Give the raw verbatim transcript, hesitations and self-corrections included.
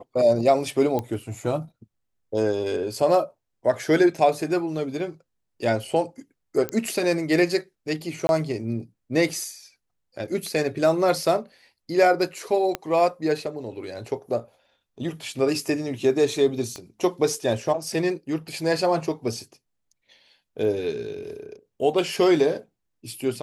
Yani yanlış bölüm okuyorsun şu an. Ee, sana bak şöyle bir tavsiyede bulunabilirim. Yani son üç senenin gelecekteki şu anki next yani üç sene planlarsan ileride çok rahat bir yaşamın olur yani. Çok da yurt dışında da istediğin ülkede yaşayabilirsin. Çok basit yani. Şu an senin yurt dışında yaşaman çok basit. Ee, o da şöyle istiyorsan